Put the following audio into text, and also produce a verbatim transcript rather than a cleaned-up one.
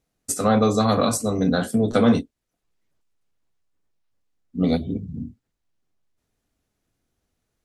الاصطناعي ده ظهر اصلا من ألفين وثمانية. من ألفين.